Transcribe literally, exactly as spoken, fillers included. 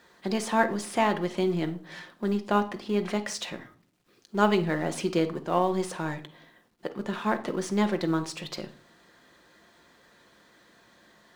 and his heart was sad within him when he thought that he had vexed her, loving her as he did with all his heart, but with a heart that was never demonstrative.